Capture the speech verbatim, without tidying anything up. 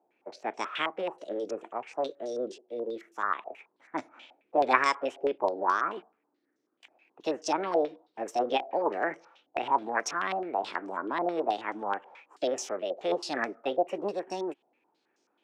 which that the happiest age is actually age eighty-five. They're the happiest people. Why? Because generally, as they get older, they have more time, they have more money, they have more space for vacation, or they get to do the things